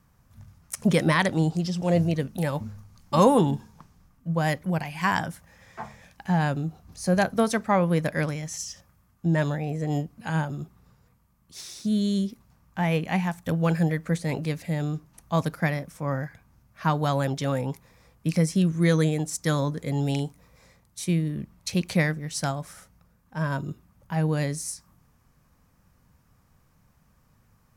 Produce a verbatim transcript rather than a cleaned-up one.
get mad at me. He just wanted me to, you know, own what what I have. Um, so that those are probably the earliest memories. And um, he, I, I have to one hundred percent give him all the credit for how well I'm doing, because he really instilled in me to take care of yourself. Um, I was